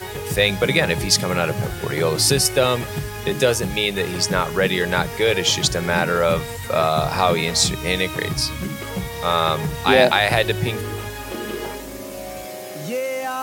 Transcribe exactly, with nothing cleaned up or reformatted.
thing. But again, if he's coming out of Pep Guardiola's system, it doesn't mean that he's not ready or not good. It's just a matter of uh, how he in- integrates. Um, yeah. I, I had to ping